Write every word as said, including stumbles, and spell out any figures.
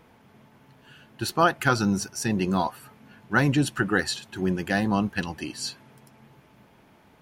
Despite Cousins sending off, Rangers progressed to win the game on penalties.